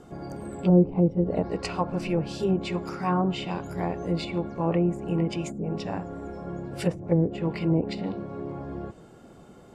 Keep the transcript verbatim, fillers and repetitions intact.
Located at the top of your head, your crown chakra is your body's energy center for spiritual connection.